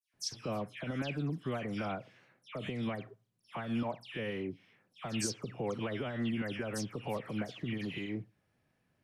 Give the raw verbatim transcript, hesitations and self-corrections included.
So, and imagine writing that, but being like, I'm not gay, I'm just support, like I'm, you know, gathering support from that community.